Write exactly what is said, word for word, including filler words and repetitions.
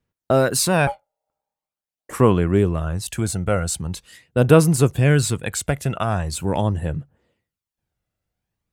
Uh, sir. Crowley realized, to his embarrassment, that dozens of pairs of expectant eyes were on him.